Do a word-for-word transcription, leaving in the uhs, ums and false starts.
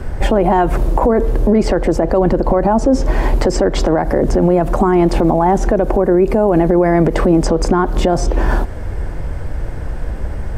actually have court researchers that go into the courthouses to search the records, and we have clients from Alaska to Puerto Rico and everywhere in between, so it's not just